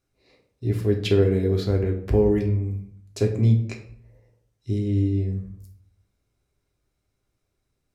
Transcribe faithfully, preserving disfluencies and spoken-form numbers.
Y fue chévere usar el pouring technique y